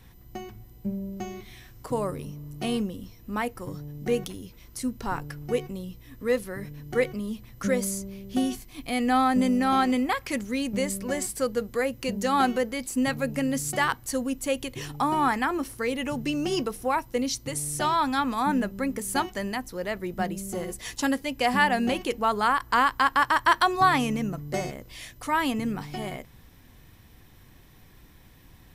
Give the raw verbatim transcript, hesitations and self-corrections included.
Corey, Amy, Michael, Biggie, Tupac, Whitney, River, Britney, Chris, Heath, and on and on. And I could read this list till the break of dawn, but it's never gonna stop till we take it on. I'm afraid it'll be me before I finish this song. I'm on the brink of something, that's what everybody says. Trying to think of how to make it while I, I, I, I, I, I'm lying in my bed, crying in my head.